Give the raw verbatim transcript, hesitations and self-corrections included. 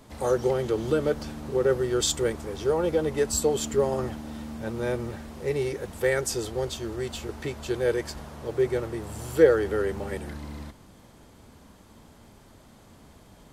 are going to limit whatever your strength is. You're only going to get so strong, and then any advances once you reach your peak genetics will be going to be very, very minor.